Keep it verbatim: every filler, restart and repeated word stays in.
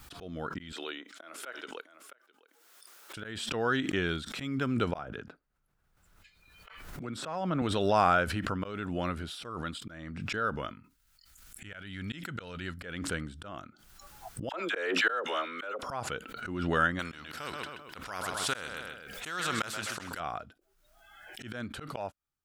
more easily and effectively. Today's story is Kingdom Divided. When Solomon was alive, he promoted one of his servants named Jeroboam. He had a unique ability of getting things done. One day, Jeroboam met a prophet who was wearing a new coat. The prophet said, "Here is a message from God." He then took off